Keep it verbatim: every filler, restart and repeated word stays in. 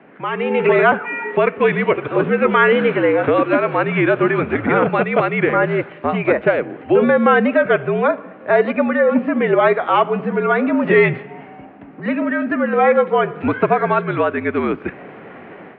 मानी निकलेगा, फर्क कोई नहीं पड़ता, उसमें से मानी निकलेगा। तो अब ज़्यादा मानी की हीरा थोड़ी बन सकती है, मानी मानी रहे। मानी ठीक है, अच्छा है वो। वो मैं मानी का कर दूंगा, लेकिन मुझे उनसे मिलवाएगा, आप उनसे मिलवाएंगे मुझे, लेकिन मुझे उनसे मिलवाएगा कौन? मुस्तफा कमाल मिलवा देंगे तुम्हें उससे।